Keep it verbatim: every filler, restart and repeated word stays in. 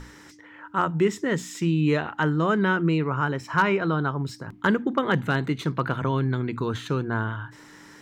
Uh, business, si uh, Alona May Rojales. Hi Alona, kamusta? Ano po bang advantage ng pagkakaroon ng negosyo na